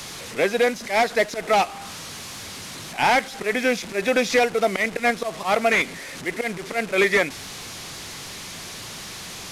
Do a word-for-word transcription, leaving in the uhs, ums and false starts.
residence, caste, et cetera acts prejudicial to the maintenance of harmony between different religions.